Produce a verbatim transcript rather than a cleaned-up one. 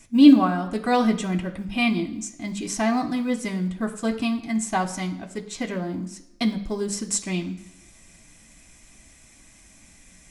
Meanwhile, the girl had joined her companions, and she silently resumed her flicking and sousing of the chitterlings in the pellucid stream.